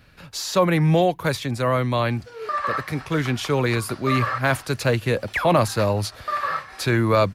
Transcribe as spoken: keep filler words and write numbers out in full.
So many more questions in our own mind, but the conclusion surely is that we have to take it upon ourselves to uh,